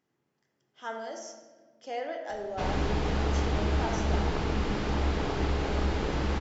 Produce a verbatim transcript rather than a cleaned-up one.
Hummus, carrot halwa, chicken pasta.